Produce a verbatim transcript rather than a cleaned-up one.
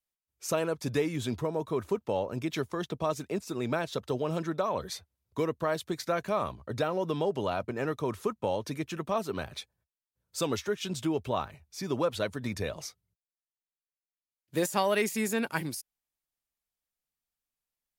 Sign up today using promo code FOOTBALL and get your first deposit instantly matched up to one hundred dollars. Go to prize picks dot com or download the mobile app and enter code FOOTBALL to get your deposit match. Some restrictions do apply. See the website for details. This holiday season, I'm